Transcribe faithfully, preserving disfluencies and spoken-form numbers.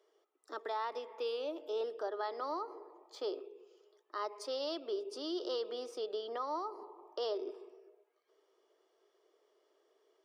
આપણે આ રીતે એલ કરવાનો છે. આ છે બીજી એબીસીડીનો એલ.